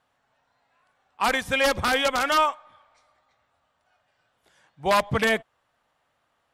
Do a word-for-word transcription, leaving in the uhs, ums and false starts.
और इसलिए भाइयों बहनों, वो अपने